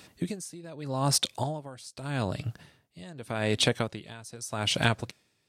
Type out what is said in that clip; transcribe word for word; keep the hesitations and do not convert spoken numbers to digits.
you can see that we lost all of our styling. And if I check out the asset slash application,